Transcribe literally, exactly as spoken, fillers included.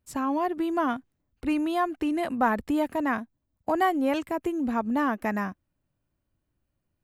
ᱥᱟᱶᱟᱨ ᱵᱤᱢᱟᱹ ᱯᱨᱤᱢᱤᱭᱟᱢ ᱛᱤᱱᱟᱹᱜ ᱵᱟᱹᱲᱛᱤ ᱟᱠᱟᱱᱟ ᱚᱱᱟ ᱧᱮᱞ ᱠᱟᱛᱮᱧ ᱵᱷᱟᱵᱽᱱᱟ ᱟᱠᱟᱱᱟ ᱾